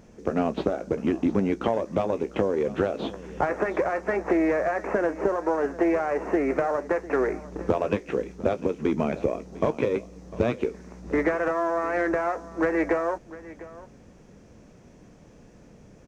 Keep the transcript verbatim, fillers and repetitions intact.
pronounce that, but you, when you call it valedictory address. I think I think the uh, accented syllable is D I C, valedictory. Valedictory. That must be my thought. Okay, thank you. You got it all ironed out, ready to go? Ready to go?